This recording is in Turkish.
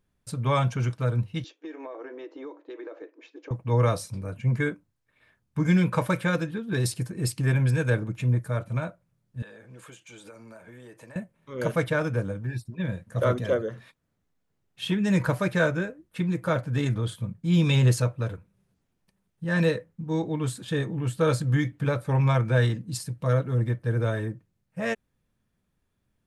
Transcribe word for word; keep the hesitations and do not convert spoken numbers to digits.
doğan çocukların hiçbir mahrumiyeti yok diye bir laf etmişti. Çok doğru aslında. Çünkü bugünün kafa kağıdı diyordu da eski eskilerimiz ne derdi bu kimlik kartına, e, nüfus cüzdanına, hüviyetine kafa Evet. kağıdı derler bilirsin değil mi? Kafa Tabii kağıdı. tabii. Şimdinin kafa kağıdı kimlik kartı değil dostum. E-mail hesapları. Yani bu ulus şey uluslararası büyük platformlar dahil, istihbarat örgütleri dahil